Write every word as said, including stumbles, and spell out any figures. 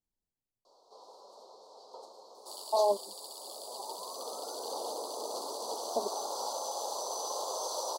اه. طب